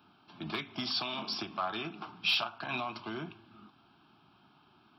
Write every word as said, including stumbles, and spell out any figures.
Dès qu'ils sont séparés, chacun d'entre eux